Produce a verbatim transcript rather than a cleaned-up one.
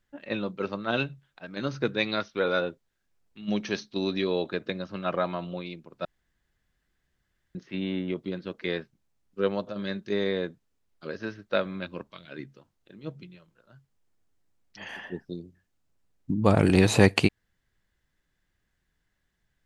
En lo personal, al menos que tengas, ¿verdad? Mucho estudio o que tengas una rama muy importante. Sí, yo pienso que remotamente a veces está mejor pagadito, en mi opinión, ¿verdad? Así que sí. Vale, o sea que